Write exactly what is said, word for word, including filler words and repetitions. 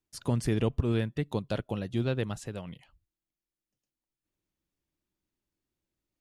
consideró prudente contar con la ayuda de Macedonia.